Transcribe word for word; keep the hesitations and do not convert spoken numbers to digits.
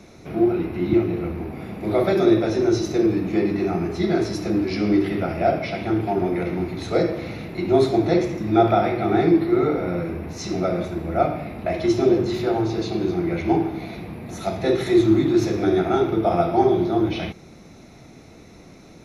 Pour les pays en développement. Donc en fait, on est passé d'un système de dualité normative à un système de géométrie variable. Chacun prend l'engagement qu'il souhaite. Et dans ce contexte, il m'apparaît quand même que, euh, si on va vers ce niveau-là, la question de la différenciation des engagements sera peut-être résolue de cette manière-là, un peu par la bande, en disant de chaque